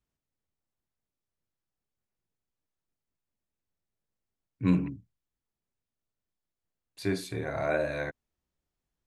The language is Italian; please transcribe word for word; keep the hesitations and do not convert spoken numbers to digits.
Mm. Sì, sì, eh,